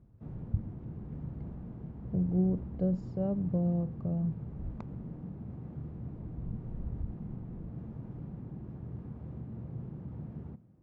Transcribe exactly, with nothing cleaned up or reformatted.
гутта собака.